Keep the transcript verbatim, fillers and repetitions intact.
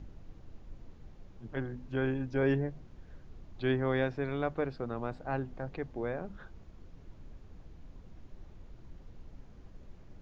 Pues yo, yo dije, yo dije, voy a ser la persona más alta que pueda.